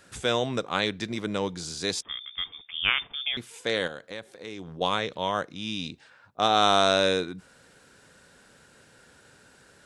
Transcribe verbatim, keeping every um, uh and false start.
film that I didn't even know existed. Fair, F A Y R E. Uh...